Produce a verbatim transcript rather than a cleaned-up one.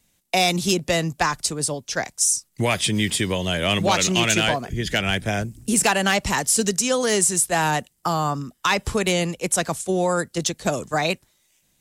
and he had been back to his old tricks. Watching YouTube all night. On, Watching what, an, YouTube on an, all night. He's got an iPad? He's got an iPad. So the deal is, is that um, I put in, it's like a four-digit code, right?